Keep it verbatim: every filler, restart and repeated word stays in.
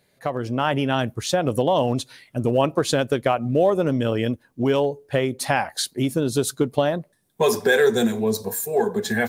covers ninety-nine percent of the loans, and the one percent that got more than a million will pay tax. Ethan, is this a good plan? Well, it's better than it was before, but you have